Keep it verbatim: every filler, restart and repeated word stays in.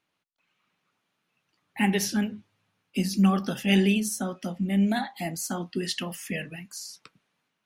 Anderson is north of Ellis, south of Nenana, and southwest of Fairbanks.